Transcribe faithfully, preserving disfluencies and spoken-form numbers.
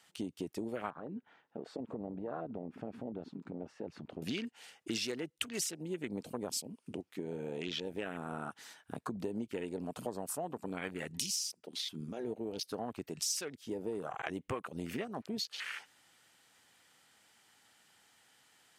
qui, qui était ouvert à Rennes, au centre Columbia, dans le fin fond d'un centre commercial centre-ville, et j'y allais tous les samedis avec mes trois garçons. Donc, euh, et j'avais un, un couple d'amis qui avait également trois enfants, donc on arrivait à dix dans ce malheureux restaurant qui était le seul qu'il y avait à l'époque en Yvelines en plus.